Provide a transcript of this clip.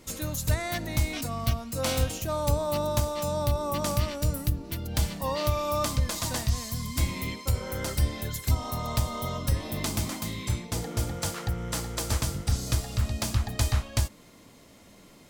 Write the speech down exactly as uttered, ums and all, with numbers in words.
Still standing on the shore. Oh, listen. Deeper is calling deeper.